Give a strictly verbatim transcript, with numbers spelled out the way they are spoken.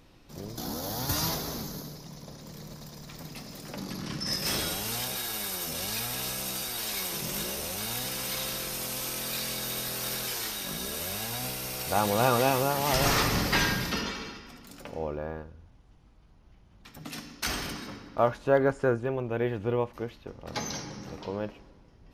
ได้หมดแล้วหมดแล้วหมดแล้วОле. Аз ще сега се взема да реже дърва вкъщи. Ако меч.